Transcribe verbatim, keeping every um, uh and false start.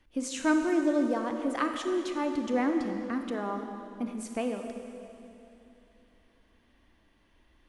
His trumpery little yacht has actually tried to drown him after all, and has failed.